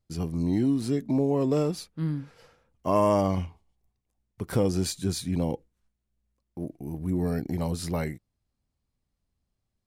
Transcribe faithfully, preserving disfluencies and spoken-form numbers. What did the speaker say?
of music, more or less, mm. uh, because it's just, you know, we weren't, you know, it's like